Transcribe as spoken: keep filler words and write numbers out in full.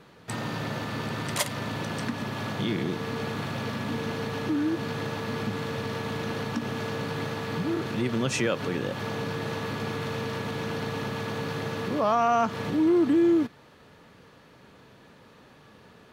You. It even lifts you up. Look at that. Ah, woo, dude.